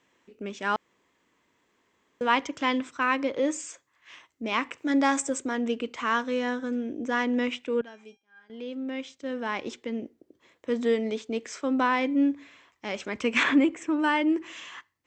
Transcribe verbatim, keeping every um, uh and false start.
mich auch. Die zweite kleine Frage ist, merkt man das, dass man Vegetarierin sein möchte oder vegan leben möchte? Weil ich bin persönlich nichts von beiden. Äh, ich meinte gar nichts von beiden.